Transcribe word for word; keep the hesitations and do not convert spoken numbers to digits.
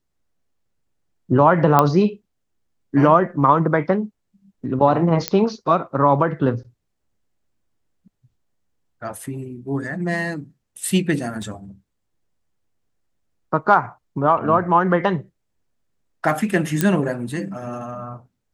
Lord Dalhousie, Lord Mountbatten, Warren Hastings और Robert Clive. काफी वो है, मैं सी पे जाना चाहूंगा। पक्का? हाँ, लॉर्ड माउंटबेटन। काफी कंफ्यूजन हो रहा है मुझे।